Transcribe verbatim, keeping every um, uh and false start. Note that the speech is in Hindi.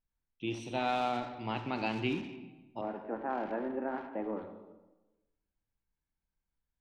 तीसरा महात्मा गांधी और चौथा रविंद्रनाथ टैगोर।